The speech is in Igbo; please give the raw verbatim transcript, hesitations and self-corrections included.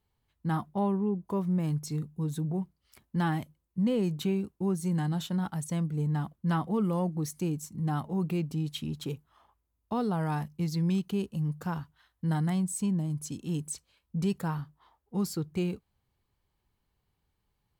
na ọrụ gọọmentị ozugbo na na-eje ozi na National Assembly na ụlọọgwụ steeti n'oge dị iche iche. Ọ lara ezumike nka na nineteen ninety-eight dịka osote